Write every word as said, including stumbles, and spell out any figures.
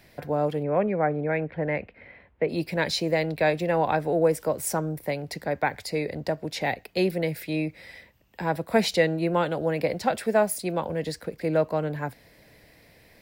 world and you're on your own in your own clinic, that you can actually then go, do you know what, I've always got something to go back to and double check. Even if you have a question, you might not want to get in touch with us, you might want to just quickly log on and have